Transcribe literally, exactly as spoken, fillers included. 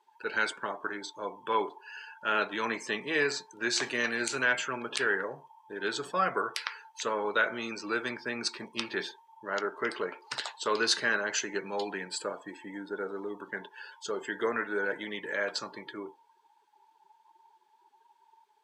that has properties of both. Uh, the only thing is, this again is a natural material. It is a fiber, so that means living things can eat it rather quickly. So this can actually get moldy and stuff if you use it as a lubricant. So if you're going to do that, you need to add something to it.